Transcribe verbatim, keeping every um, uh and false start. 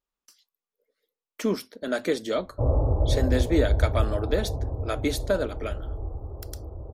Just en aquest lloc, se'n desvia cap al nord-est la Pista de la Plana.